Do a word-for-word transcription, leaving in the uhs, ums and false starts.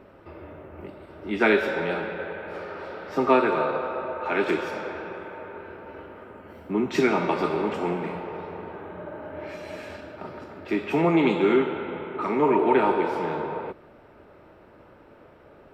이 자리에서 보면 성가대가 가려져 있어요. 눈치를 안 봐서 너무 좋은데, 제 총무님이 늘 강로를 오래 하고 있으면